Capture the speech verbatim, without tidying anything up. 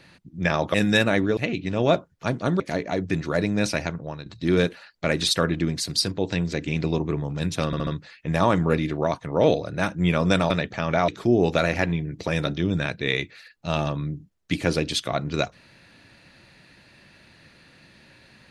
now. And then I realized, hey, you know what? I'm, I'm I, I've been dreading this. I haven't wanted to do it, but I just started doing some simple things. I gained a little bit of momentum, and now I'm ready to rock and roll. And that, you know, and then I'll, and I pound out cool that I hadn't even planned on doing that day, um, because I just got into that